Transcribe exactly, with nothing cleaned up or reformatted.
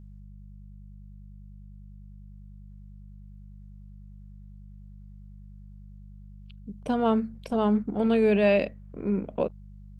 Tamam, tamam. Ona göre